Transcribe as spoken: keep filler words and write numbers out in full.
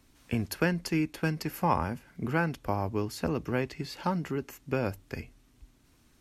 In twenty twenty-five, Grandpa will celebrate his hundredth birthday.